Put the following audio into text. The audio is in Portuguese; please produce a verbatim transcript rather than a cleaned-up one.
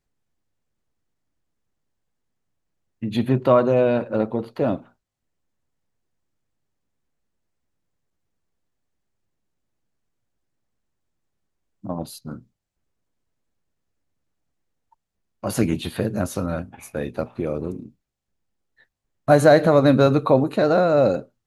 E de Vitória era quanto tempo? Nossa. Nossa, que diferença, né? Isso aí tá pior. Mas aí tava lembrando como que era.